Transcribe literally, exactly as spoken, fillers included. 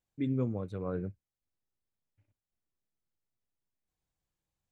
Bilmiyorum mu acaba dedim.